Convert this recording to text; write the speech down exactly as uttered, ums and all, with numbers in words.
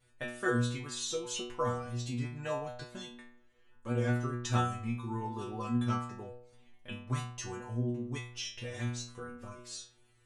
At first he was so surprised he didn't know what to think, but after a time he grew a little uncomfortable and went to an old witch to ask for advice.